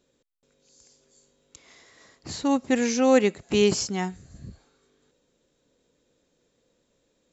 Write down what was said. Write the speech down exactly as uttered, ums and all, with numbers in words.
супер жорик песня